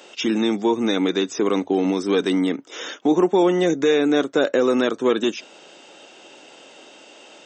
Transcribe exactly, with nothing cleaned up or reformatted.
щільним вогнем, йдеться в ранковому зведенні. В угрупованнях Де Ен Ер та Ел Ен Ер твердять,